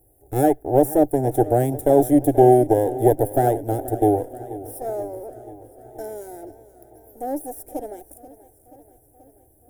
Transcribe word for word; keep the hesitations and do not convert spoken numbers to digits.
All right, what's something that your brain tells you to do that you have to fight not to do it? So, um, there's this kid in my